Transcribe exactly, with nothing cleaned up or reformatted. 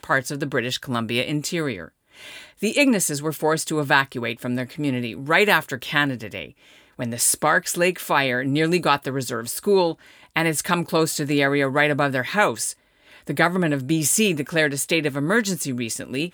parts of the British Columbia interior. The Ignaces were forced to evacuate from their community right after Canada Day, when the Sparks Lake fire nearly got the reserve school, and it's come close to the area right above their house. The government of B C declared a state of emergency recently,